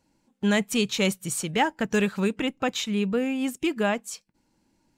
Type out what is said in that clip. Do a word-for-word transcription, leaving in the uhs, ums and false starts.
на те части себя, которых вы предпочли бы избегать.